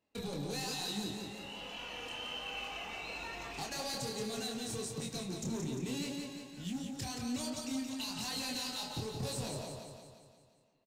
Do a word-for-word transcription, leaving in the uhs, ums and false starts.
Where are you? Mister Speaker Muturi, you cannot give a higher a proposal